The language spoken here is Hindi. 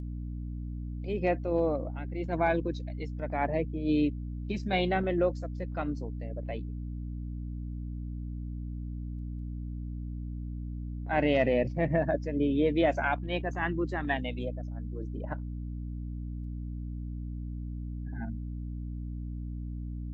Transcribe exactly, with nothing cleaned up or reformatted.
ठीक है, तो आखिरी सवाल कुछ इस प्रकार है कि किस महीना में लोग सबसे कम सोते हैं, बताइए। अरे अरे अरे चलिए, ये भी आसान, आपने एक आसान पूछा, मैंने भी एक आसान पूछ दिया। हाँ।